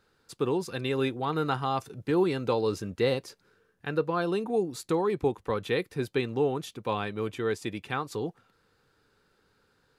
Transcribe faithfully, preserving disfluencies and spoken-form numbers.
hospitals are nearly one point five billion dollars in debt, and a bilingual storybook project has been launched by Mildura City Council